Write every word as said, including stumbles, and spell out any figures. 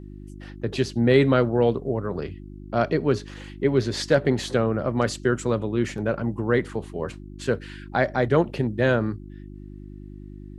that just made my world orderly. Uh, it was it was a stepping stone of my spiritual evolution that I'm grateful for. So I, I don't condemn